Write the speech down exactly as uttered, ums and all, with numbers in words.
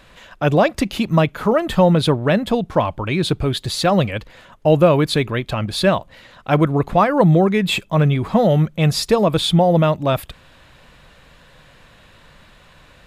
I'd like to keep my current home as a rental property as opposed to selling it, although it's a great time to sell. I would require a mortgage on a new home and still have a small amount left